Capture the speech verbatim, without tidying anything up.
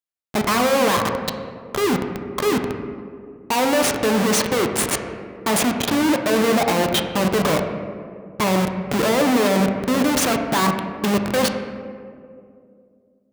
An owl laughed, coo, coo, almost in his face, as he peered over the edge of the gulf, and the old man threw himself back in the first